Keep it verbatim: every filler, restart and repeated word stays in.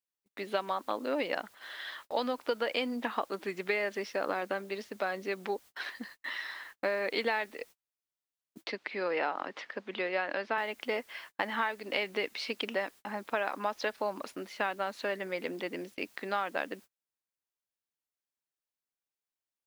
bir zaman alıyor ya. O noktada en rahatlatıcı beyaz eşyalardan birisi bence bu. Eee, ileride çıkıyor ya, çıkabiliyor. Yani özellikle hani her gün evde bir şekilde hani para masraf olmasın dışarıdan söylemeyelim dediğimiz ilk gün art arda